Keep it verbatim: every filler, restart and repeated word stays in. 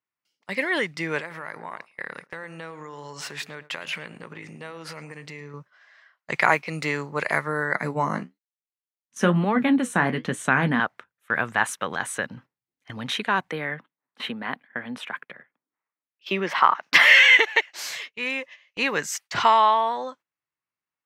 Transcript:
I can really do whatever I want here. Like, there are no rules, there's no judgment, nobody knows what I'm gonna do. Like, I can do whatever I want. So Morgan decided to sign up for a Vespa lesson. And when she got there, she met her instructor. He was hot. he he was tall,